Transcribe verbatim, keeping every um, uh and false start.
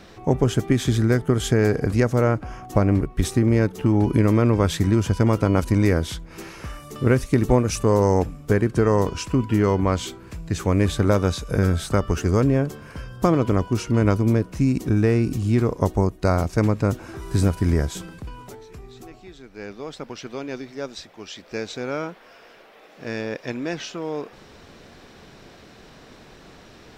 όπως επίσης λέκτορ σε διάφορα πανεπιστήμια του Ηνωμένου Βασιλείου σε θέματα ναυτιλίας. Βρέθηκε λοιπόν στο περίπτερο στούντιο μας της Φωνής Ελλάδας στα Ποσειδόνια. Πάμε να τον ακούσουμε, να δούμε τι λέει γύρω από τα θέματα της ναυτιλίας. Το ταξίδι συνεχίζεται εδώ στα Ποσειδόνια δύο χιλιάδες είκοσι τέσσερα, ε, εν μέσω